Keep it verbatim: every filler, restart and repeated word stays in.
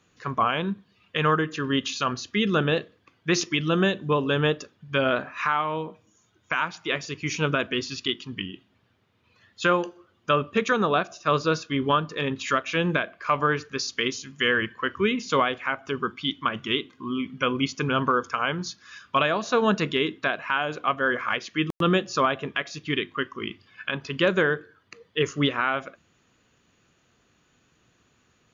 combine in order to reach some speed limit. This speed limit will limit the how fast the execution of that basis gate can be. So the picture on the left tells us we want an instruction that covers the space very quickly, so I have to repeat my gate the least number of times. But I also want a gate that has a very high speed limit so I can execute it quickly. And together, if we have